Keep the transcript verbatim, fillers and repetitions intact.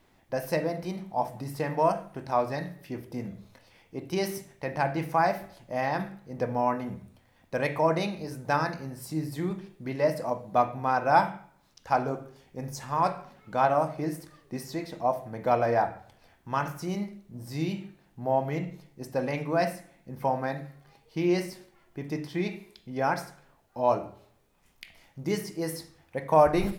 the seventeenth of December two thousand fifteen. It is ten thirty-five a m in the morning. The recording is done in Siju village of Bagmara Taluk in South Garo Hills district of Meghalaya. Marcin G. Momin is the language informant. He is fifty-three years old. This is recording